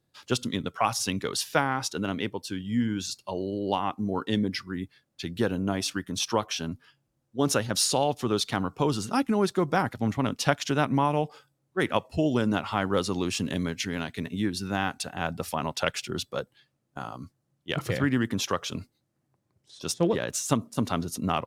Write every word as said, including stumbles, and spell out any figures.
just you know, the processing goes fast, and then I'm able to use a lot more imagery to get a nice reconstruction. Once I have solved for those camera poses, I can always go back. If I'm trying to texture that model, great, I'll pull in that high resolution imagery and I can use that to add the final textures. But um, yeah, okay. for three D reconstruction, just so what, yeah, it's some, sometimes it's not